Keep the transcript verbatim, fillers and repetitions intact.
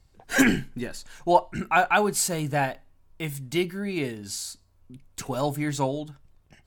Yes. Well, I, I would say that if Diggory is twelve years old,